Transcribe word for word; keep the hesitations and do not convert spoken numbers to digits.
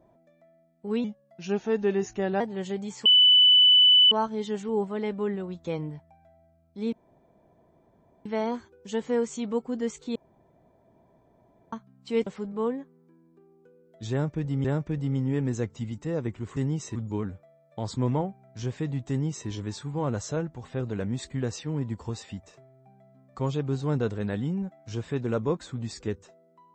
Oui, je fais de l'escalade le jeudi soir et je joue au volleyball le week-end. L'hiver, je fais aussi beaucoup de ski. Ah, tu es au football? J'ai un peu diminué, un peu diminué mes activités avec le tennis et le football. En ce moment, je fais du tennis et je vais souvent à la salle pour faire de la musculation et du crossfit. Quand j'ai besoin d'adrénaline, je fais de la boxe ou du skate.